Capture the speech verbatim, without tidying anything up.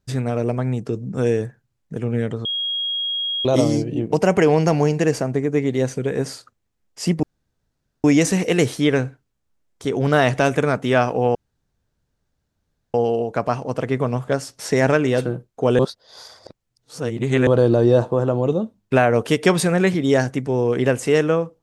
Dimensionar la magnitud de- del universo. Claro, Y y, otra pregunta muy interesante que te quería hacer es, si pu- pudieses elegir que una de estas alternativas o, o capaz otra que conozcas sea realidad, sí. ¿cuál es? ¿Vos O sea, iris ele- sobre la vida después de la muerte? Claro, ¿qué, qué opción elegirías? Tipo, ir al cielo.